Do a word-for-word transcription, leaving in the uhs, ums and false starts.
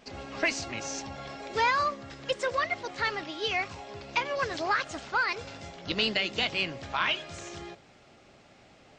Christmas? Well, it's a wonderful time of the year. Everyone has lots of fun. You mean they get in fights?